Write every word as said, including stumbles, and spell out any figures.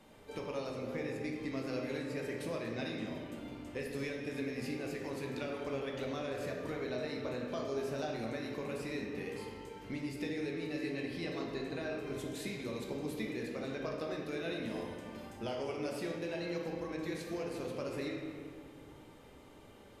Para las mujeres víctimas de la violencia sexual en Nariño, estudiantes de medicina se concentraron para reclamar que se apruebe la ley para el pago de salario a médicos residentes. Ministerio de Minas y Energía mantendrá el subsidio a los combustibles para el departamento de Nariño. La gobernación de Nariño comprometió esfuerzos para seguir